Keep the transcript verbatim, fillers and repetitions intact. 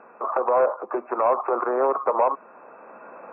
लोकसभा के चुनाव चल रहे हैं और तमाम